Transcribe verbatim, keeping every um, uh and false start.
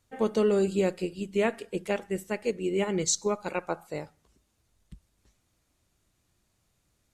Potoloegiak egiteak ekar dezake bidean eskuak harrapatzea.